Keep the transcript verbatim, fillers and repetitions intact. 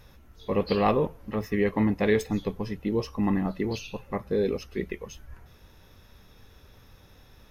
Por otro lado, recibió comentarios tanto positivos como negativos por parte de los críticos.